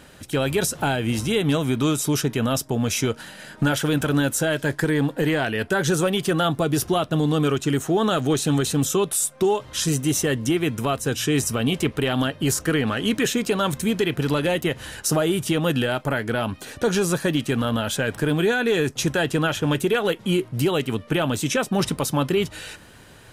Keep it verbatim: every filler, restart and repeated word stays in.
килогерц, а везде имел в виду слушайте нас с помощью нашего интернет-сайта Крым Реалии. Также звоните нам по бесплатному номеру телефона восемь восемьсот сто шестьдесят девять двадцать шесть. Звоните прямо из Крыма. И пишите нам в Твиттере, предлагайте свои темы для программ. Также заходите на наш сайт Крым Реалии, читайте наши материалы и делайте вот прямо сейчас. Можете посмотреть